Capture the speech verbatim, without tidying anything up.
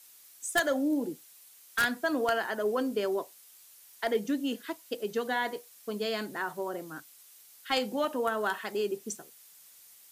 saɗa wuuri an tan wala aɗa wonde woɓɓe aɗa jogii hakke e jogaade ko njeyanɗaa hoore ma hay gooto waawa haɗeede kisal